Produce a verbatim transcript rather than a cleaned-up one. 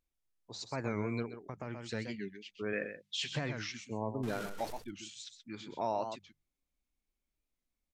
O Spider-Man oyunları o kadar güzel geliyor ki böyle süper güçlüsün, anladın mı yani? Atlıyorsun, zıplıyorsun, aa atıyor.